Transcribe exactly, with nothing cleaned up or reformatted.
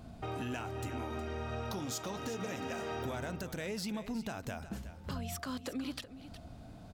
L'attimo con Scott e Brenda, quarantatreesima puntata. Poi Scott mi rit-